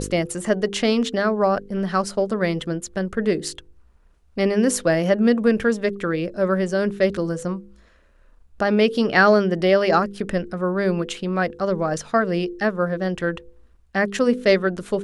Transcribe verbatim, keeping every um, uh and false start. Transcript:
circumstances had the change now wrought in the household arrangements been produced, and in this way had Midwinter's victory over his own fatalism, by making Alan the daily occupant of a room which he might otherwise hardly ever have entered, actually favored the fulfillment